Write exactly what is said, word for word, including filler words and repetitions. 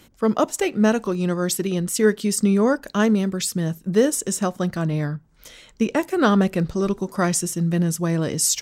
From Upstate Medical University in Syracuse, New York, I'm Amber Smith. This is HealthLink on Air. The economic and political crisis in Venezuela is